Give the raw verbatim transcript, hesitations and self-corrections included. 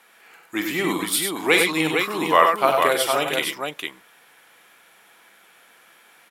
Reviews, Reviews greatly improve our podcast ranking. ranking.